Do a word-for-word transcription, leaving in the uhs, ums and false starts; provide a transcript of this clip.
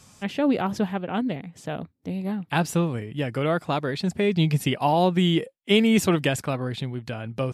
our show, we also have it on there. So there you go. Absolutely. Yeah. Go to our collaborations page and you can see all the, any sort of guest collaboration we've done, both